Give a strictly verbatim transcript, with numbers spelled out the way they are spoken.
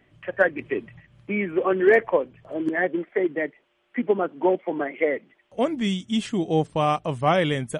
targeted. He is on record on having said that people must go for my head. On the issue of uh, violence,